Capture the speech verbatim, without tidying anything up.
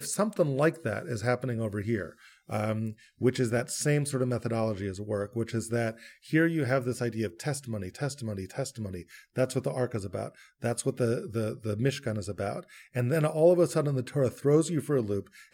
something like that is happening over here, um, which is that same sort of methodology as work, which is that here you have this idea of testimony, testimony, testimony. That's what the Ark is about. That's what the, the, the Mishkan is about. And then all of a sudden the Torah throws you for a loop